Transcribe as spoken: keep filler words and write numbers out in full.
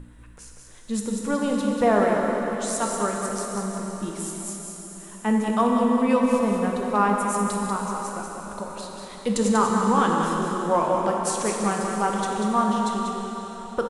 It is the brilliant barrier which separates us from the beasts, and the only real thing that divides us into classes, that, of course, it does not run through the world like the straight lines of latitude and longitude, but